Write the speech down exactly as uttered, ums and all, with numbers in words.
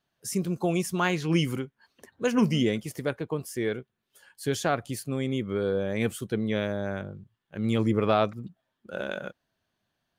sinto-me com isso mais livre. Mas no dia em que isso tiver que acontecer, se eu achar que isso não inibe em absoluto a minha, a minha liberdade, uh,